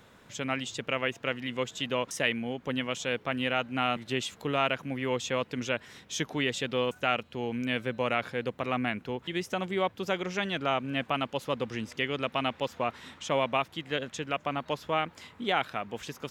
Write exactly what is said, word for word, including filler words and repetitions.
Na liście Prawa i Sprawiedliwości do Sejmu, ponieważ pani radna gdzieś w kuluarach mówiło się o tym, że szykuje się do startu w wyborach do parlamentu i stanowiła to zagrożenie dla pana posła Dobrzyńskiego, dla pana posła Szałabawki czy dla pana posła Jacha, bo wszystko